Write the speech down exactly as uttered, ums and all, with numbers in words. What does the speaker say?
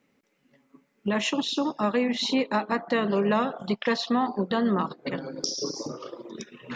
La chanson a réussi à atteindre la des classements au Danemark.